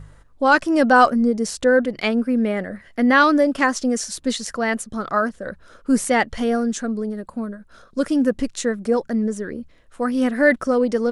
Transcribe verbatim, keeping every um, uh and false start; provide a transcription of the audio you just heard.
walking about in a disturbed and angry manner, and now and then casting a suspicious glance upon Arthur, who sat pale and trembling in a corner, looking the picture of guilt and misery, for he had heard Chloe deliver